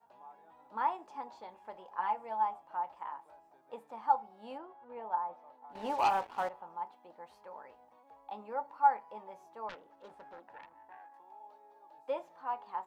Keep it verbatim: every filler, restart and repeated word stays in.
My intention for the I Realize podcast is to help you realize you are a part of a much bigger story, and your part in this story is a big one. This podcast